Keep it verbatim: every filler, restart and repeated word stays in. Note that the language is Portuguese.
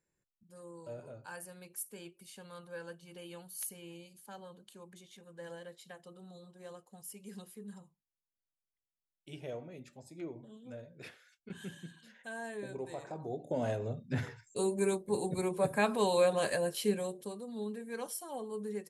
do Aham. Asia Mixtape, chamando ela de Beyoncé, falando que o objetivo dela era tirar todo mundo e ela conseguiu no final. E realmente conseguiu, Uhum. né? Ai, O meu grupo Deus. acabou com ela. O grupo, o grupo acabou, ela, ela tirou todo mundo e virou solo, do jeito